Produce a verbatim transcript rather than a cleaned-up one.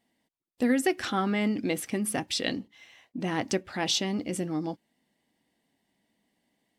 There is a common misconception that depression is a normal